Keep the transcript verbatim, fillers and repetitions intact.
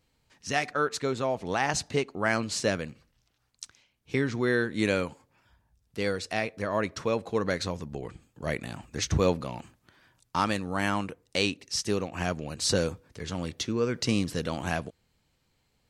Zach Ertz goes off last pick, round seven. Here's where, you know, there's there are already twelve quarterbacks off the board right now. There's twelve gone. I'm in round eight, still don't have one. So there's only two other teams that don't have one.